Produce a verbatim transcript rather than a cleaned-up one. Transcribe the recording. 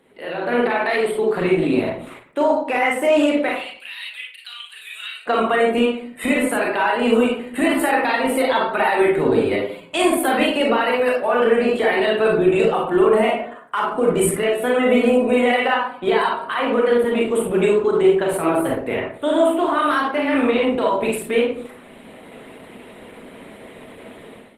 रतन टाटा इसको खरीद लिया है। तो कैसे ये प्राइवेट कंपनी थी, फिर सरकारी हुई, फिर सरकारी से अब प्राइवेट हो गई है, इन सभी के बारे में ऑलरेडी चैनल पर वीडियो अपलोड है, आपको डिस्क्रिप्शन में भी लिंक मिल जाएगा या आप आई बटन से भी उस वीडियो को देखकर समझ सकते हैं। तो दोस्तों हम आते हैं मेन टॉपिक्स पे।